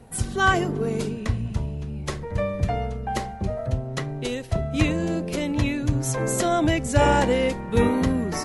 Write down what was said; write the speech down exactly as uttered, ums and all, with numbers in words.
Let's fly away. If you can use some exotic booze,